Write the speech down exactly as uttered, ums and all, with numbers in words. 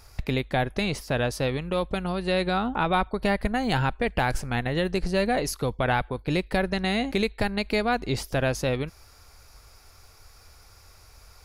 Click करते हैं, इस तरह से विंडो ओपन हो जाएगा। अब आपको क्या करना है, यहाँ पे टास्क मैनेजर दिख जाएगा, इसके ऊपर आपको क्लिक कर देना है। क्लिक करने के बाद इस तरह से